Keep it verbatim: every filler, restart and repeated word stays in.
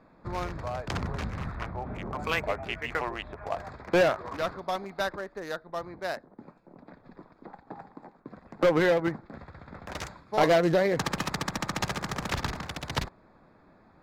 One. I'm flanking T V for resupply. Yeah, y'all can buy me back right there. Y'all can buy me back. Over here, Obi. I got me right here.